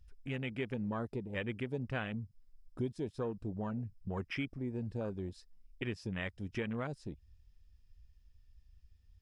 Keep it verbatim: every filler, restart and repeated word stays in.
in a given market at a given time, goods are sold to one more cheaply than to others. It is an act of generosity.